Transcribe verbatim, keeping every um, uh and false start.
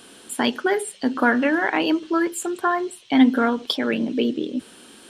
Cyclist, a gardener I employed sometimes, and a girl carrying a baby.